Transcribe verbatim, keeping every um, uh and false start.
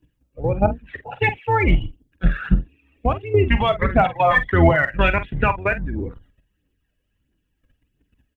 What happened? What's that free? What do you need to buy this out while I'm still wearing? No, that's a double-ended one.